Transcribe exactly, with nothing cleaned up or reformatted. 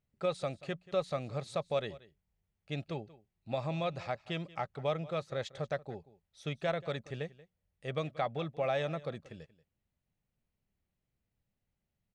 ଏକ ସଂକ୍ଷିପ୍ତ ସଂଘର୍ଷ ପରେ, କିନ୍ତୁ ମହମ୍ମଦ୍ ହାକିମ୍ ଆକ୍‌ବର୍‌ଙ୍କ ଶ୍ରେଷ୍ଠତାକୁ ସ୍ୱୀକାର କରିଥିଲେ ଏବଂ କାବୁଲ୍ ପଳାୟନ କରିଥିଲେ ।